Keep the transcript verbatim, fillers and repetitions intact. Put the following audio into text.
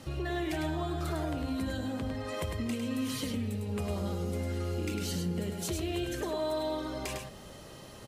那让我快乐，你是我一生的寄托。